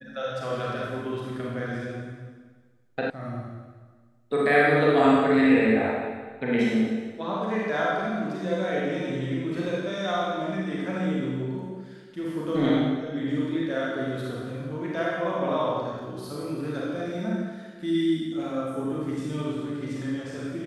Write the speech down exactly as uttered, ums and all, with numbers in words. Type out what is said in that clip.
इतना अच्छा हो जाता है फोटोज की कंपैरिजन। हाँ। तो टैब मतलब वहां पर नहीं रहेगा कंडीशन में। वहाँ पर ये टैब का ना मुझे ज़्यादा आइडिया नहीं है, लेकिन मुझे लगता है आ, मैंने देखा नहीं है लोगों को कि वो हम्म। फोटोग्राफी या वीडियो के लिए टैब का यूज़ करते हैं, क्योंकि टैब थोड़ा बड़ा होता है, तो उस समय मुझे लगता नहीं है ना कि फ़ोटो खींचने और उसमें खींचने में या सेल्फी